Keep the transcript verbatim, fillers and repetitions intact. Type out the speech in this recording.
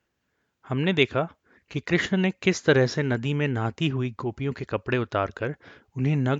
हमने देखा कि कृष्ण ने किस तरह से नदी में नहाती हुई गोपियों के कपड़े उतारकर उन्हें नग्न